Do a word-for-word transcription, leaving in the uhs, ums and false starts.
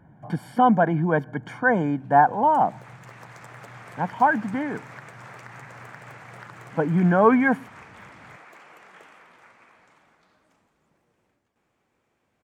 to somebody who has betrayed that love. That's hard to do. But you know your